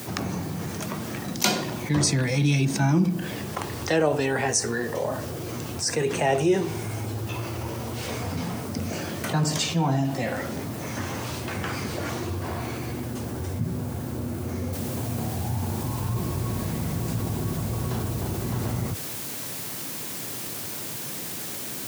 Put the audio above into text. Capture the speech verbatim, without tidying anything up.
Here's your eighty-eight phone. That elevator has a rear door. Let's get a cab view. 刚才去完 there.